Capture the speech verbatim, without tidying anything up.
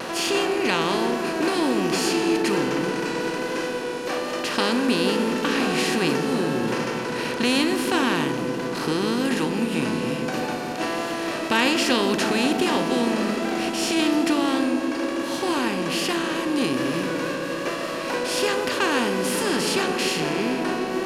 轻饶弄溪渚，澄明爱水雾，临泛何容雨。白首垂钓翁，新妆浣纱女。相看似相识，